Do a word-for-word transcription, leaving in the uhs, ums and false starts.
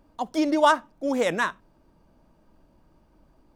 เอากินดิวะกูเห็นน่ะ